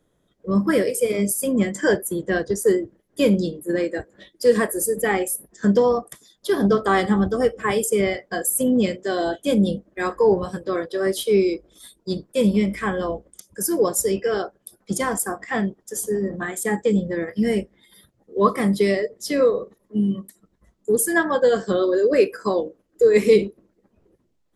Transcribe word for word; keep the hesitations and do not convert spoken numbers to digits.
我们会有一些新年特辑的，就是电影之类的，就是它只是在很多，就很多导演他们都会拍一些呃新年的电影，然后我们很多人就会去影电影院看咯。可是我是一个比较少看就是马来西亚电影的人，因为我感觉就嗯不是那么的合我的胃口，对。